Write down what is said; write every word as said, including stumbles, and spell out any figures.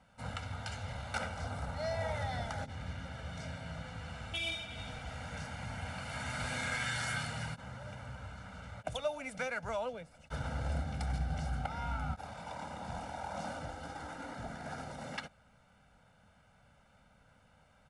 Following is better, bro, always.